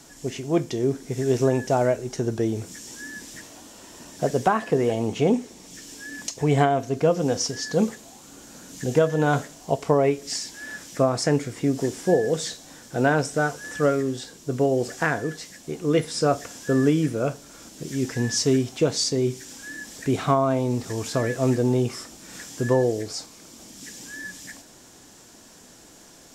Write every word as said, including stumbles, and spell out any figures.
which it would do if it was linked directly to the beam. At the back of the engine we have the governor system. The governor operates via centrifugal force, and as that throws the balls out, it lifts up the lever that you can see, just see behind, or sorry, underneath the balls.